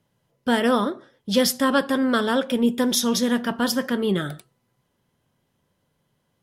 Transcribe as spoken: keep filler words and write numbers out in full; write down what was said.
Però ja estava tan malalt que ni tan sols era capaç de caminar.